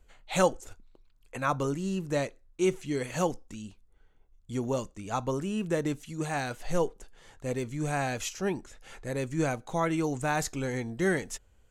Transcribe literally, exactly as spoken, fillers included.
health. And I believe that if you're healthy, you're wealthy. I believe that if you have health, that if you have strength, that if you have cardiovascular endurance,